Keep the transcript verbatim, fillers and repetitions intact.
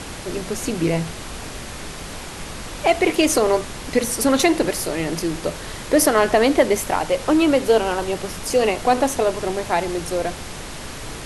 Impossibile. È perché sono, pers- sono cento persone innanzitutto, poi sono altamente addestrate. Ogni mezz'ora nella mia posizione, quanta strada potrò mai fare in mezz'ora?